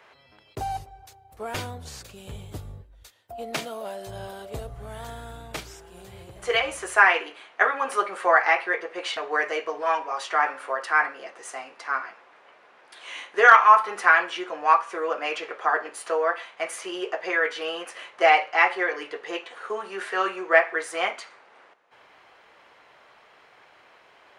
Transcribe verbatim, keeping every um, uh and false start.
Brown skin, you know I love your brown skin. In today's society, everyone's looking for an accurate depiction of where they belong while striving for autonomy at the same time. There are often times you can walk through a major department store and see a pair of jeans that accurately depict who you feel you represent.